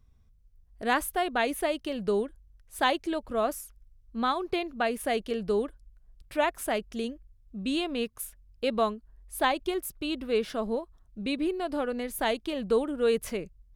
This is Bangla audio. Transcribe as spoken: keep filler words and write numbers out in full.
রাস্তায় বাইসাইকেল দৌড়, সাইক্লো ক্রস, মাউন্টেন বাইসাইকেল দৌড়, ট্র্যাক সাইক্লিং, বিএমএক্স এবং সাইকেল স্পিডওয়ে সহ বিভিন্ন ধরনের সাইকেল দৌড় রয়েছে।